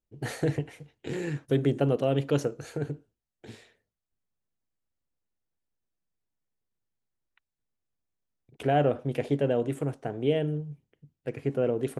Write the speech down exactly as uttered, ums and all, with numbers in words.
Estoy pintando todas mis cosas. Claro, mi cajita de audífonos también. La cajita del audífono